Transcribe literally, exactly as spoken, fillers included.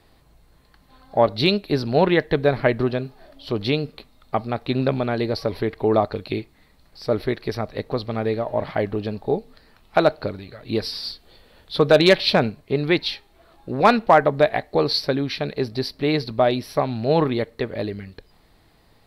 और zinc is more reactive than hydrogen, so zinc अपना kingdom बना लेगा सल्फेट को उड़ा करके, सल्फेट के साथ एक्वस बना देगा और हाइड्रोजन को अलग कर देगा. Yes, so the reaction in which one part of the aqueous solution is displaced by some more reactive element.